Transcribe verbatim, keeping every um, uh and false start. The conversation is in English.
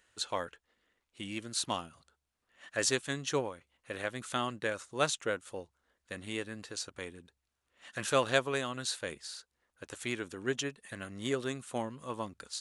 his heart. He even smiled, as if in joy at having found death less dreadful than he had anticipated, and fell heavily on his face at the feet of the rigid and unyielding form of Uncas.